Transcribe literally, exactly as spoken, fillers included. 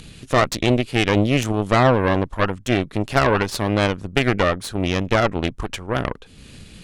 thought to indicate unusual valor on the part of Duke and cowardice on that of the bigger dogs whom he undoubtedly put to rout.